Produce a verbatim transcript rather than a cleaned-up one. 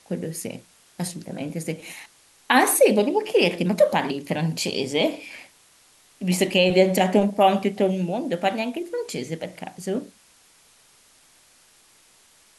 Quello sì, assolutamente sì. Ah sì, volevo chiederti, ma tu parli il francese? Visto che hai viaggiato un po' in tutto il mondo, parli anche il francese per caso?